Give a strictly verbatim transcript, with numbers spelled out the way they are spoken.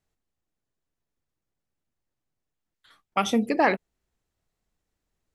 عشان كده على